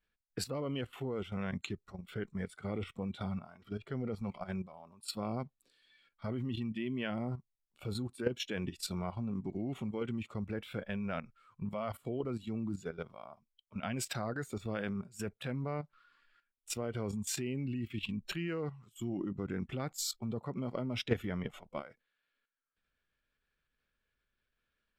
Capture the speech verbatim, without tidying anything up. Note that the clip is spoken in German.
Es war bei mir vorher schon ein Kipppunkt, fällt mir jetzt gerade spontan ein. Vielleicht können wir das noch einbauen. Und zwar habe ich mich in dem Jahr versucht, selbstständig zu machen im Beruf und wollte mich komplett verändern und war froh, dass ich Junggeselle war. Und eines Tages, das war im September zweitausendzehn, lief ich in Trier so über den Platz und da kommt mir auf einmal Steffi an mir vorbei.